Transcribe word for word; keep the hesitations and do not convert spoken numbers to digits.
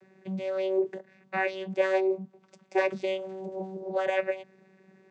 Doing, are you done touching whatever?